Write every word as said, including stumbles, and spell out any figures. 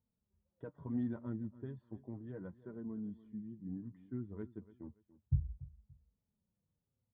Quatre mille invités sont conviés à la cérémonie suivie d'une luxueuse réception.